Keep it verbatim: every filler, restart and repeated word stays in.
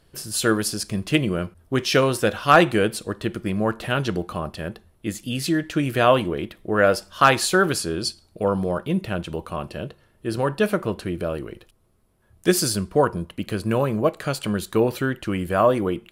the services continuum, which shows that high goods, or typically more tangible content, is easier to evaluate, whereas high services, or more intangible content, is more difficult to evaluate. This is important because knowing what customers go through to evaluate